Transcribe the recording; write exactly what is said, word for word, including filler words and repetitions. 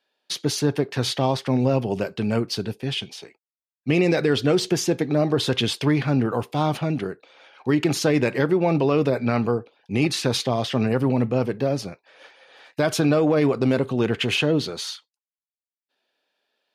specific testosterone level that denotes a deficiency, meaning that there's no specific number such as three hundred or five hundred, where you can say that everyone below that number needs testosterone and everyone above it doesn't. That's in no way what the medical literature shows us.